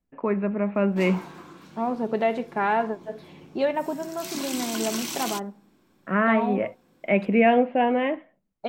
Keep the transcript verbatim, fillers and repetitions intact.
Coisa pra fazer. Nossa, cuidar de casa. E eu ainda cuido do meu sobrinho ainda, dá muito trabalho. Ai, Então, é, é criança, né?